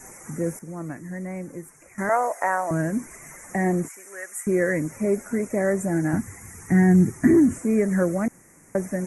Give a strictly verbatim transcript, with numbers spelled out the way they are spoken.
this woman. Her name is Carol Allen, and she lives here in Cave Creek, Arizona, and she and her one husband